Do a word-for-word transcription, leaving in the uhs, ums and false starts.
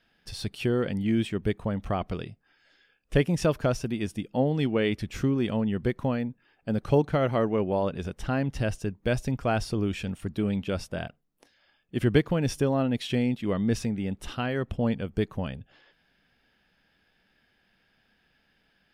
to secure and use your Bitcoin properly. Taking self-custody is the only way to truly own your Bitcoin, and the Coldcard Hardware Wallet is a time-tested, best-in-class solution for doing just that. If your Bitcoin is still on an exchange, you are missing the entire point of Bitcoin.